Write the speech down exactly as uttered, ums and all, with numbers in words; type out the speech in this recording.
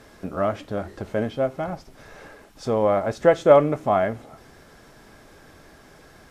Didn't rush to, to finish that fast. So uh, I stretched out into five.